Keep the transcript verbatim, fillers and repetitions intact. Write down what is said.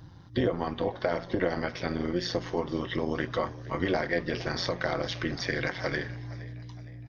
Diamant Oktáv türelmetlenül visszafordult Lórika, a világ egyetlen szakállas pincére felé.